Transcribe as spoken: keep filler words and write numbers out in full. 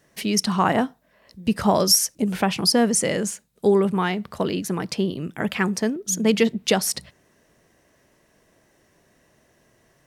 refuse to hire because in professional services, all of my colleagues and my team are accountants. Mm. They just just